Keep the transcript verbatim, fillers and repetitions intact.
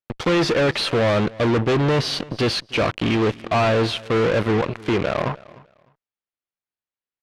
Plays Eric Swan, a libidinous disc jockey with eyes for everyone female.